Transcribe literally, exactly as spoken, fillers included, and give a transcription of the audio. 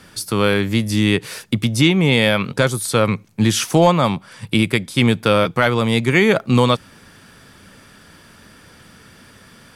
в виде эпидемии кажутся лишь фоном и какими-то правилами игры, но на